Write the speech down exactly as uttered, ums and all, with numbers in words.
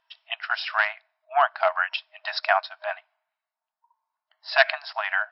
interest rate, warrant coverage, and discounts if any. Seconds later,